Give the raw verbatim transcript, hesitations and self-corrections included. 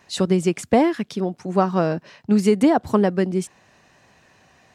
sur des experts qui vont pouvoir euh, nous aider à prendre la bonne décision.